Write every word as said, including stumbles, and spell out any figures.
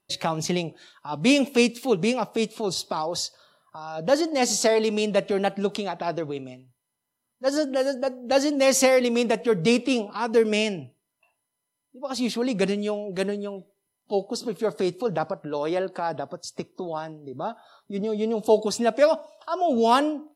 counseling. Uh, being faithful, being a faithful spouse, uh, doesn't necessarily mean that you're not looking at other women. Doesn't, that doesn't necessarily mean that you're dating other men. Di ba kasi usually, ganun yung, ganun yung focus mo. If you're faithful, dapat loyal ka, dapat stick to one, di ba? Yun yung, yun yung focus nila. Pero, amo one,